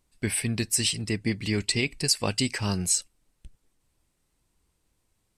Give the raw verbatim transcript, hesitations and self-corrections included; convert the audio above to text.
Befindet sich in der Bibliothek des Vatikans.